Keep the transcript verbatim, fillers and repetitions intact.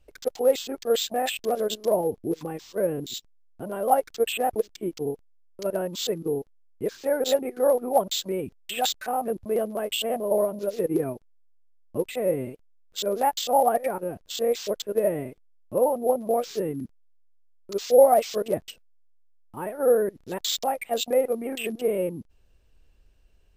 to play Super Smash Bros. Brawl with my friends, and I like to chat with people, but I'm single. If there is any girl who wants me, just comment me on my channel or on the video. Okay, so that's all I gotta say for today. Oh, and one more thing. Before I forget, I heard that Spike has made a music game.